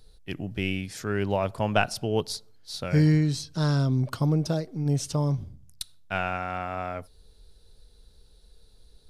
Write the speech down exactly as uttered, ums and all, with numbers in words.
it will be through Live Combat Sports. So who's um, commentating this time? Uh,